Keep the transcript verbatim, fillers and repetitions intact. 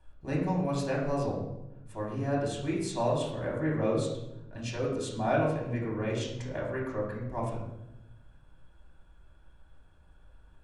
Lincoln was their puzzle, for he had a sweet sauce for every roast and showed the smile of invigoration to every croaking puffin.